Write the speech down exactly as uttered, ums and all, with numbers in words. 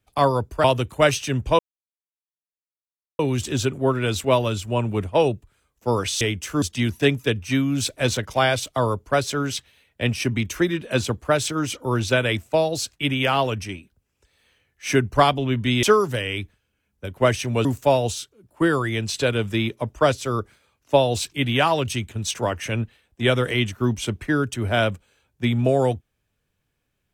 are oppressed. While the question posed isn't worded as well as one would hope for a truce, do you think that Jews as a class are oppressors and should be treated as oppressors, or is that a false ideology? Should probably be a survey. The question was a false query instead of the oppressor false ideology construction. The other age groups appear to have the moral